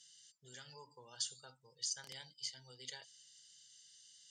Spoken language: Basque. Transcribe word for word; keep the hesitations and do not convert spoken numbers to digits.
Durangoko azokako standean izango dira eguneroko.